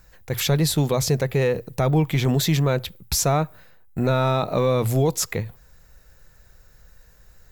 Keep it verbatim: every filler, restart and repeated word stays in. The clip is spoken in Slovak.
tak všade sú vlastne také tabuľky, že musíš mať psa na vôdzke.